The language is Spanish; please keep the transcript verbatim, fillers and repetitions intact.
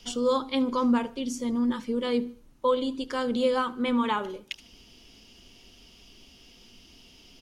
ayudó en convertirse en una figura política griega memorable.